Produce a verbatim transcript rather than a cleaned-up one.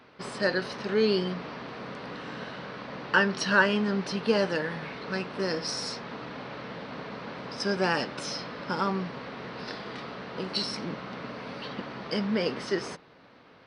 set of three. I'm tying them together like this so that um, it just it makes this